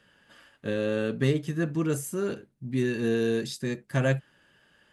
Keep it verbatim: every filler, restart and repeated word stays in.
Ee, belki de burası bir e, işte karakter